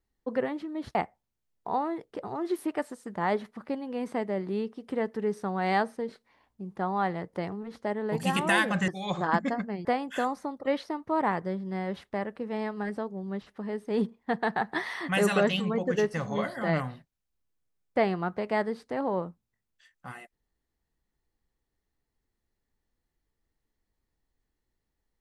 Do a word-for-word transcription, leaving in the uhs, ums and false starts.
O grande mistério é onde, que- onde fica essa cidade? Por que ninguém sai dali? Que criaturas são essas? Então, olha, tem um mistério O que que legal tá aí. acontecendo? Exatamente. Até então são três temporadas, né? Eu espero que venha mais algumas por resenha. Mas Eu ela tem gosto um muito pouco de desses terror ou mistérios. não? Tem uma pegada de terror. Ah, é.